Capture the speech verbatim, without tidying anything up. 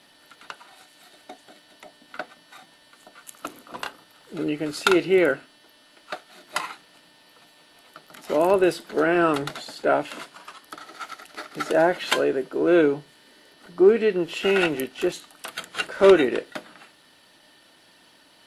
And you can see it here. So all this brown stuff is actually the glue. The glue didn't change, it just coated it.